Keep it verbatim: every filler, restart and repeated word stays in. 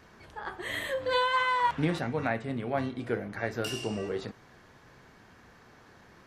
你有想过哪一天你万一一个人开车是多么危险？